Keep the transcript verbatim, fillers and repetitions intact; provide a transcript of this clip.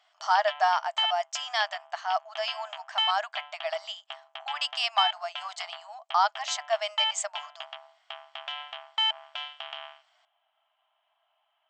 ಭಾರತ ಅಥವಾ ಚೀನಾದಂತಹ ಉದಯೋನ್ಮುಖ ಮಾರುಕಟ್ಟೆಗಳಲ್ಲಿ ಹೂಡಿಕೆ ಮಾಡುವ ಯೋಜನೆಯು ಆಕರ್ಷಕವೆಂದೆನಿಸಬಹುದು.